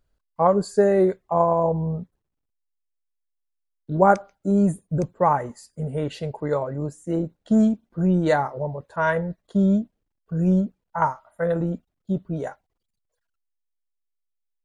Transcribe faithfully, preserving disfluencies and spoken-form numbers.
how to say, um, what is the price in Haitian Creole? You say qui prix a. One more time, qui prix a. Finally, qui prix a.